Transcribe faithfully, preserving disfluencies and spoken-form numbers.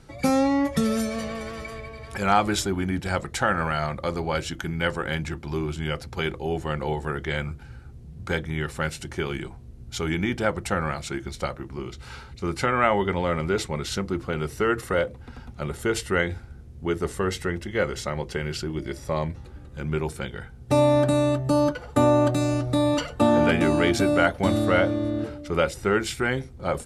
And obviously we need to have a turnaround, otherwise you can never end your blues and you have to play it over and over again, begging your friends to kill you. So you need to have a turnaround so you can stop your blues. So the turnaround we're going to learn on this one is simply playing the third fret on the fifth string with the first string together, simultaneously with your thumb and middle finger. And then you raise it back one fret. So that's third string, uh,